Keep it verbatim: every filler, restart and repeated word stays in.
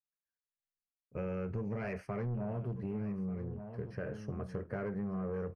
eh, dovrei fare in modo di, non- che- cioè, insomma, cercare di non avere